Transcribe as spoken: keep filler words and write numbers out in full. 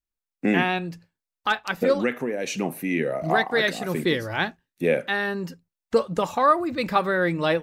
Mm. And I, I feel like recreational fear. Recreational I, I fear, right? Yeah. And the the horror we've been covering lately